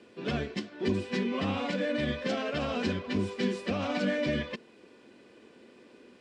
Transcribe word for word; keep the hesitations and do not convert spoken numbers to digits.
Daj, pusti mlade, neka rade, pusti